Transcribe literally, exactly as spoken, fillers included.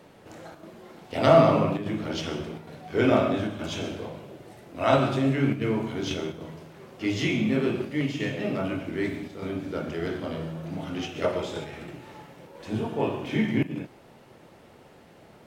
야나나는 내주 가르쳐도 변화 내주 가르쳐도 나도 전주 내고 가르쳐도 계지 내가 뛴시에 나도 주베기 선생님들 대회판에 뭐 하듯이 잡았어요. 계속 그 뒤에